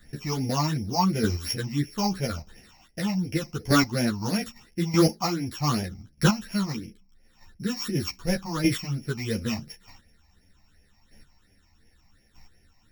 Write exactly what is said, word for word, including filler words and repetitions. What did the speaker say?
if your mind wanders and you falter, and get the program right in your own time. Don't hurry. This is preparation for the event.